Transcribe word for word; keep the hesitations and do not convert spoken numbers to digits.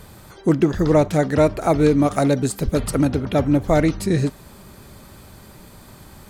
ውድብ ሕብራት ሃገራት ኣብ መቐለ ብዝተፈጸመ ድብዳብ ነፋሪት